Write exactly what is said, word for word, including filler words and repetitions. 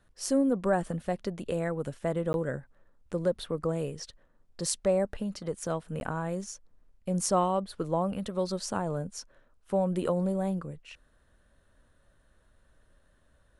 Soon the breath infected the air with a fetid odor. The lips were glazed. Despair painted itself in the eyes. In sobs, with long intervals of silence, formed the only language.